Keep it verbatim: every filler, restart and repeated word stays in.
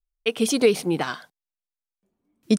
게시되어 있습니다.